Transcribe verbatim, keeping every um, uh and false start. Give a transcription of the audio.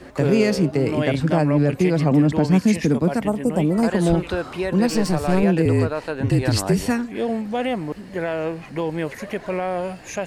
Te ríes y te, y te resultan divertidos algunos pasajes, pero por otra parte también hay como una sensación de, de tristeza.